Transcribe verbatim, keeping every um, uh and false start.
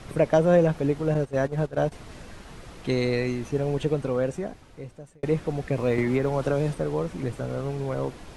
fracasos de las películas de hace años atrás que hicieron mucha controversia, estas series como que revivieron otra vez Star Wars y le están dando un nuevo